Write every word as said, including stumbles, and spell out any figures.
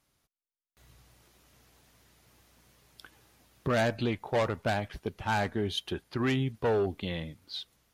Bradley quarterbacked the Tigers to three bowl games.